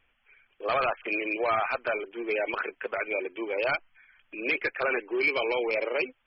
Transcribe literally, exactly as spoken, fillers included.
labadaas nin waa hadda la duugaya maqrib ka bacdi la duugaya ninka kalena gooli baa loo weeraray